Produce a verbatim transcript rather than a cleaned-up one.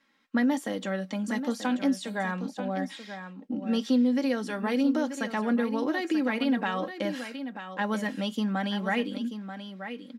my message or the things I post on Instagram or making new videos or writing books. Like I wonder what would I be writing about if I wasn't making money writing?